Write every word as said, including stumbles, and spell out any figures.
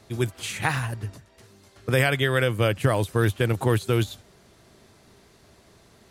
with Chad. But they had to get rid of uh, Charles first. And, of course, those